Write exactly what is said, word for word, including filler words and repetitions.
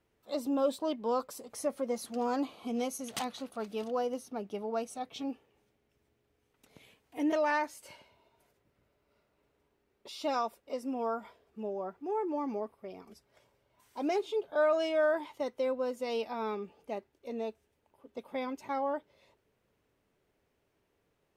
is mostly books, except for this one. And this is actually for a giveaway. This is my giveaway section. And the last shelf is more, more, more, more, more crayons. I mentioned earlier that there was a, um, that in the, the crayon tower,